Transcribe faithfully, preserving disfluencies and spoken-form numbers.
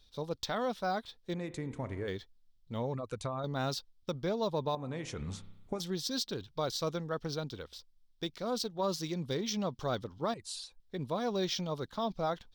So the Tariff Act in eighteen twenty-eight, known at the time as the Bill of Abominations, was resisted by Southern representatives because it was the invasion of private rights in violation of the compact